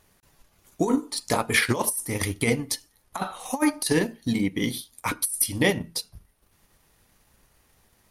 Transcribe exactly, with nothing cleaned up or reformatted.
Und da beschloss der Regent: Ab heute lebe ich abstinent.